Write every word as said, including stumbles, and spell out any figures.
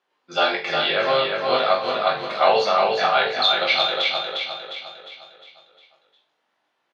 Seine Karriere wurde aber von einem grausamen Ereignis überschattet.